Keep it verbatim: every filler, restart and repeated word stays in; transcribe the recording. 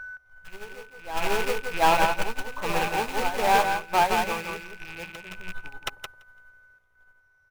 Jedes Jahr, jedes Jahr kommen ungefähr zwei neue